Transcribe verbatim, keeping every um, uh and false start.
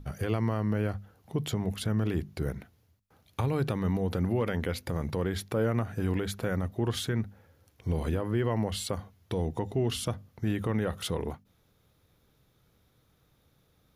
elämäämme ja kutsumukseemme liittyen. Aloitamme muuten vuoden kestävän todistajana ja julistajana kurssin Lohjan Vivamossa toukokuussa viikon jaksolla.